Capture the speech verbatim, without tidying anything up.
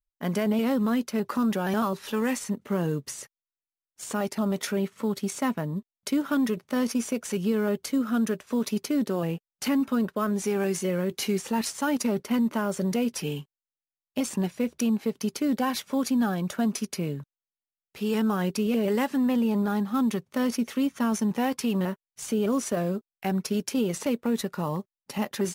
and N A O mitochondrial fluorescent probes. Cytometry forty-seven, two hundred thirty-six euro two hundred forty-two doi, ten point one zero zero two slash cyto ten thousand eighty. I S N A fifteen fifty-two dash forty-nine twenty-two. P M I D A eleven million nine hundred thirty-three thousand thirteen. See also, M T T assay protocol, Tetras,